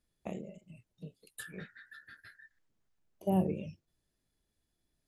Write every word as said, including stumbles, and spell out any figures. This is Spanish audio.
Ay, ay, ay. Está bien.